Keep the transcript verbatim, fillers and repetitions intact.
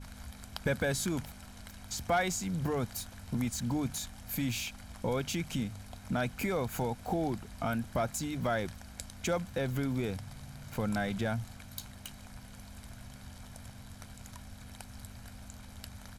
pepper soup, spicy broth with goat, fish or chicken na cure for cold and party vibe. Chop everywhere for Naija.